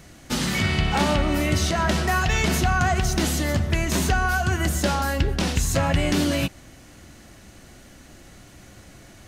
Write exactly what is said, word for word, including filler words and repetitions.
I wish I'd never touched the surface of the sun. Suddenly